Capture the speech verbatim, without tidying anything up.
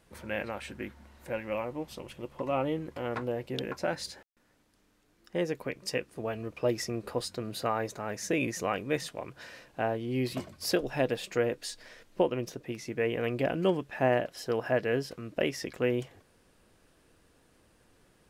from there that should be fairly reliable, so I'm just going to put that in and uh, give it a test. Here's a quick tip for when replacing custom sized I Cs like this one. Uh, you use your sill header strips, put them into the P C B and then get another pair of sill headers and basically